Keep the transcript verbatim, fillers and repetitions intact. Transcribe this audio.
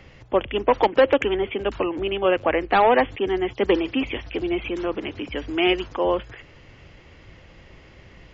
por tiempo completo, que viene siendo por un mínimo de cuarenta horas, tienen este beneficios, que viene siendo beneficios médicos,